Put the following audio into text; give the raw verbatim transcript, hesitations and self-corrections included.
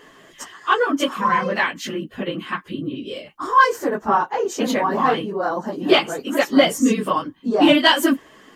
I'm not dicking around with actually putting Happy New Year. Hi, Philippa. H M Y, hope you well. Hope you yes, exactly. Let's move on. Yeah. You know, that's a